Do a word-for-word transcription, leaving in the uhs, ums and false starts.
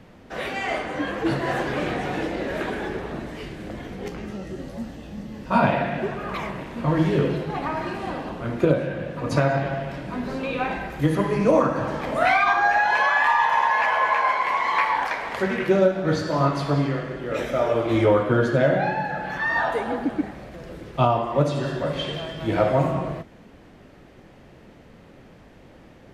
Hi. How are you? Good. How are you? I'm good. What's happening? I'm from New York. You're from New York? Pretty good response from your, your fellow New Yorkers there. Um, what's your question? Do you have one?